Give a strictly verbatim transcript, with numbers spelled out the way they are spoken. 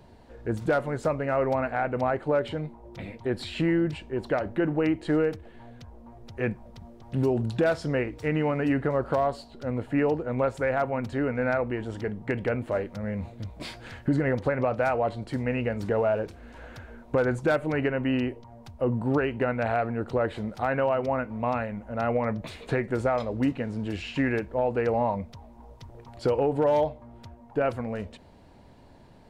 It's definitely something I would want to add to my collection. It's huge, it's got good weight to it. It will decimate anyone that you come across in the field unless they have one too, and then that'll be just a good, good gunfight. I mean, who's gonna complain about that, watching two miniguns go at it? But it's definitely gonna be a great gun to have in your collection. I know I want it in mine, and I want to take this out on the weekends and just shoot it all day long. So overall, definitely.